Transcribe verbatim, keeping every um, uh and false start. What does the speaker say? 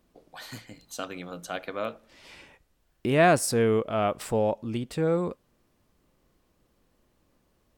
Something you want to talk about? Yeah, so uh, for Leto,